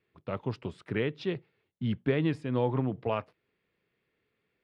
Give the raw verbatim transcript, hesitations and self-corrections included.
tako što skreće i penje se na ogromnu platformu.